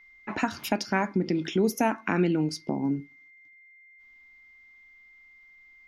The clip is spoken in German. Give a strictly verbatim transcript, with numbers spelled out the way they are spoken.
Pachtvertrag mit dem Kloster Amelungsborn.